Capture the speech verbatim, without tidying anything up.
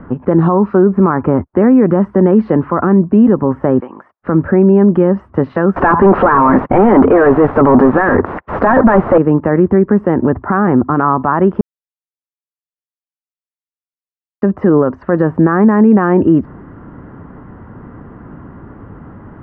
Then Whole Foods Market. They're your destination for unbeatable savings. From premium gifts to show-stopping flowers and irresistible desserts. Start by saving thirty-three percent with Prime on all body care of tulips for just nine ninety-nine each.